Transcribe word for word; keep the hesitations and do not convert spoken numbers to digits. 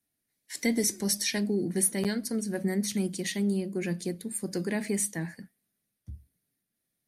"Wtedy spostrzegł wystającą z wewnętrznej kieszeni jego żakietu fotografię Stachy."